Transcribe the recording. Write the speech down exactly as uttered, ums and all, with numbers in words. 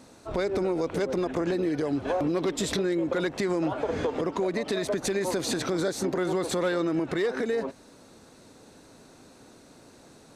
Поэтому вот в этом направлении идем. Многочисленным коллективом руководителей, специалистов сельскохозяйственного производства района мы приехали.